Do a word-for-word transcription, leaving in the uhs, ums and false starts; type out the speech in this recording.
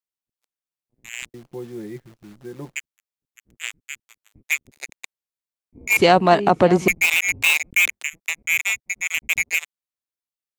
Un pollo de hijos, es de loco. Se apareció.